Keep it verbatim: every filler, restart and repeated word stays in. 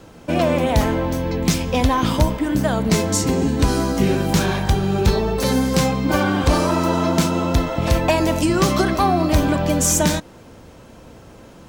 Yeah, and I hope you love me too. If I could open up my heart, and if you could only look inside.